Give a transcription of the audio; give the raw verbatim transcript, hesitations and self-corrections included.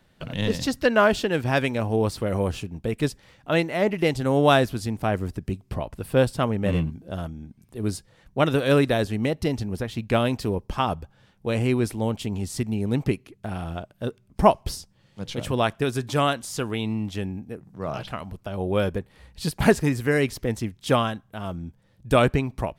Yeah. It's just the notion of having a horse where a horse shouldn't be. Because, I mean, Andrew Denton always was in favour of the big prop. The first time we met mm. him, um, it was one of the early days we met Denton was actually going to a pub where he was launching his Sydney Olympic uh, uh, props. That's right. Which were like, there was a giant syringe and right. I can't remember what they all were, but it's just basically this very expensive giant um, doping prop.